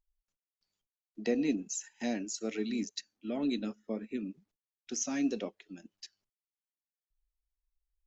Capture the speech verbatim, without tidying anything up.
Denin's hands were released long enough for him to sign the document.